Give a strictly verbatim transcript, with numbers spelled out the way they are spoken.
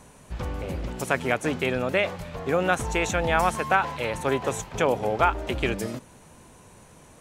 えー、穂先がついているので、いろんなシチュエーションに合わせた、えー、ソリッド重宝ができる